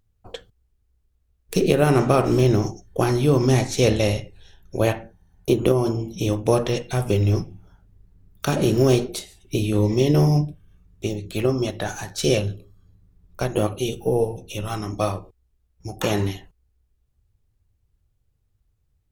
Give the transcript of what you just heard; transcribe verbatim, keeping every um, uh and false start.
Ki i roundabout meno kwany yo me acele wek idony i Obote avenue ka ingwec i yo meno pi kilomita acel ka dok i o i roundabout mukene.